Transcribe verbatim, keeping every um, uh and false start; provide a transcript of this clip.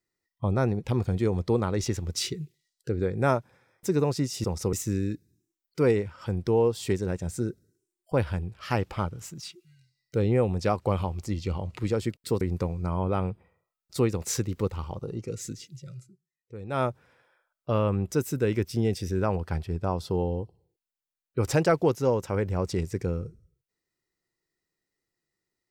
哦，那你们他们可能觉得我们多拿了一些什么钱，对不对？那这个东西其实对很多学者来讲是会很害怕的事情，对，因为我们只要管好我们自己就好，不需要去做运动，然后让做一种吃力不讨好的一个事情，这样子。对，那嗯，这次的一个经验其实让我感觉到说，有参加过之后才会了解这个